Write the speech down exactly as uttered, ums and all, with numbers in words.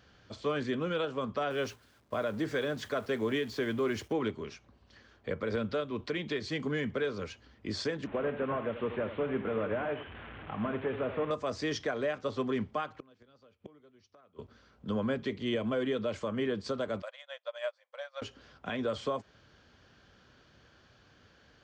e inúmeras vantagens para diferentes categorias de servidores públicos. Representando trinta e cinco mil empresas e cento e quarenta e nove associações empresariais, a manifestação da FACISC alerta sobre o impacto nas finanças públicas do Estado, no momento em que a maioria das famílias de Santa Catarina e também as empresas ainda sofrem